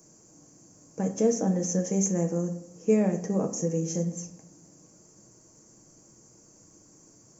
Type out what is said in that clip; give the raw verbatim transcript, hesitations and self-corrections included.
But just on the surface level, here are two observations.